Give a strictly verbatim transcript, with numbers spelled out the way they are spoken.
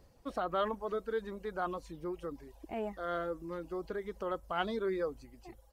साधारण पद्धति रे जिमती धान सिझौचंती जो थरे कि तळे पानी रही जाउची किछि